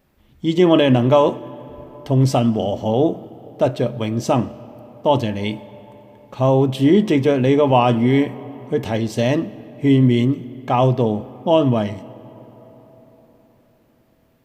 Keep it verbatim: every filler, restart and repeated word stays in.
以致我哋能夠同神和好，得着永生。多謝你，求主藉着你嘅話語去提醒、勸勉、教導、安慰。